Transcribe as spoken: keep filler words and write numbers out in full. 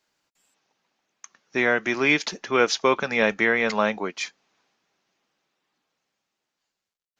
They are believed to have spoken the Iberian language.